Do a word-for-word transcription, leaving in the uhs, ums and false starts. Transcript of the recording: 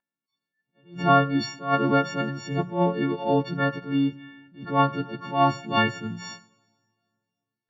Anytime you start a website in Singapore, it will automatically be granted a class license.